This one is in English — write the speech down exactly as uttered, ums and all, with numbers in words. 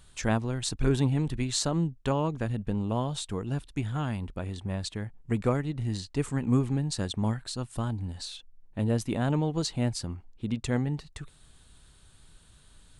Traveler, supposing him to be some dog that had been lost or left behind by his master, regarded his different movements as marks of fondness, and as the animal was handsome, he determined to